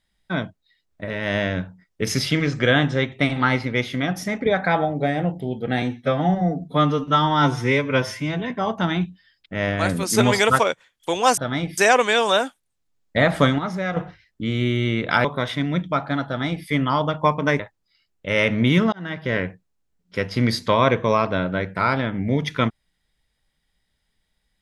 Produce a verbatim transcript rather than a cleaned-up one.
É, é, esses times grandes aí que tem mais investimento sempre acabam ganhando tudo, né? Então, quando dá uma zebra assim, é legal também. Mas, É, se e eu não me engano, mostrar foi, foi um a também. zero mesmo, né? É, foi um a zero. E aí, o que eu achei muito bacana também, final da Copa da Itália. É Milan, né, que é, que é time histórico lá da, da Itália, multicampeão.